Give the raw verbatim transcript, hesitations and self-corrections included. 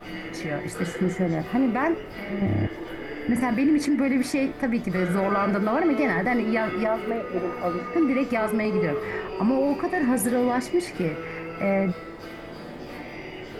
geçiyor. İşte şunu şöyle. Hani ben e, mesela benim için böyle bir şey tabii ki de zorlandığımda var ama genelde hani ya- yazmaya elim alışkın. Direkt yazmaya gidiyorum. Ama o o kadar hazıra ulaşmış ki e,